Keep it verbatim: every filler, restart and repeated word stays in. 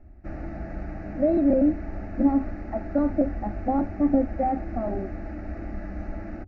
Lately, he has adopted a four-petal dress code.